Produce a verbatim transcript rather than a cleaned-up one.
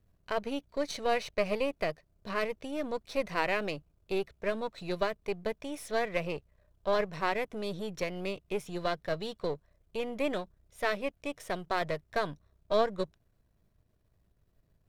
अभी कुछ वर्ष पहले तक, भारतीय मुख्यधारा में, एक प्रमुख युवा तिब्बती स्वर रहे, और भारत में ही जन्मे इस युवा कवि को, इन दिनों, साहित्यिक संपादक कम, और गुप्त